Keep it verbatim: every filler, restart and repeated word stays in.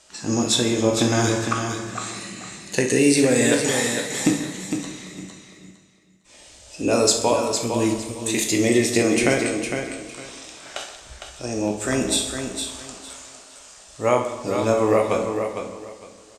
I'm not sure you're watching now. Take the easy way out. It's another spot that's probably fifty metres down the track. Plenty more prints. Rub, another rubber.